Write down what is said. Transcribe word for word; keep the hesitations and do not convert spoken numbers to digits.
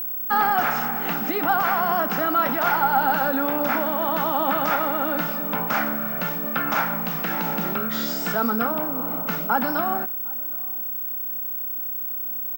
Виват, моя любовь. Лишь со мной одной